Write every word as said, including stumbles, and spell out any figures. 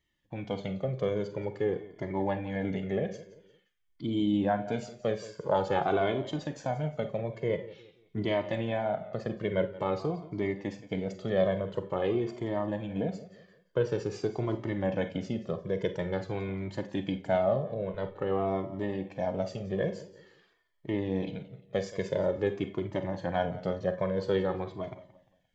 punto cinco, entonces como que tengo buen nivel de inglés. Y antes, pues, o sea, al haber hecho ese examen fue como que ya tenía pues el primer paso de que si quería estudiar en otro país que hable en inglés, pues ese es como el primer requisito, de que tengas un certificado o una prueba de que hablas inglés, eh, pues que sea de tipo internacional. Entonces ya con eso digamos, bueno,